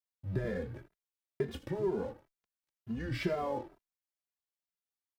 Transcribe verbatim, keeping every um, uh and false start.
dead. It's plural. You shall